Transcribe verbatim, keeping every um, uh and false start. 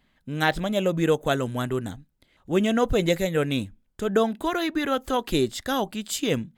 ng'at manyalo biro kwalo mwanduna. Winyo nopenje kendo ni, to dong' koro ibiro tho kech ka ok ichiem?